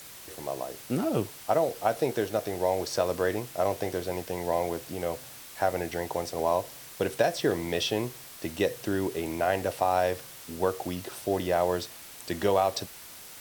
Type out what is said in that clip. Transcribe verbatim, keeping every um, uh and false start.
for my life. No. I don't, I think there's nothing wrong with celebrating. I don't think there's anything wrong with, you know, having a drink once in a while. But if that's your mission, to get through a nine to five work week, forty hours, to go out to